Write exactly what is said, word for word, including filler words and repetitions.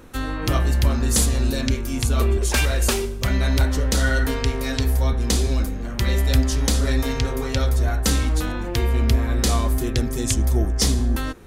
Love is punishing, let me ease up your stress. Find a natural herb in the early foggy morning. I raise them children in the way of Jah teaching. Giving man love, feed them things we go through.